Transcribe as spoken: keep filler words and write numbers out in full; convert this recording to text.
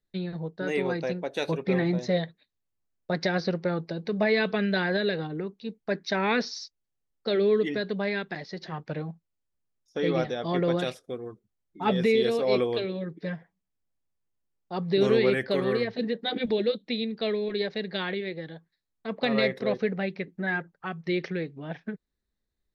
नहीं होता नहीं तो आई होता है, थिंक पचास रुपए फोर्टी होता नाइन है। से पचास रुपए होता है। तो भाई आप अंदाजा लगा लो कि पचास करोड़ ये रुपया तो भाई आप ऐसे छाप रहे हो। सही ठीक बात है है, आपकी, ऑल ओवर। पचास करोड़। आप दे यस रहे यस, हो ऑल एक ओवर। करोड़ रुपया आप दे रहे हो बरोबर, एक एक करोड़, करोड़ या फिर जितना भी बोलो तीन करोड़ या फिर गाड़ी वगैरह। आपका नेट राइट राइट। प्रॉफिट भाई कितना है, आप, आप देख लो एक बार।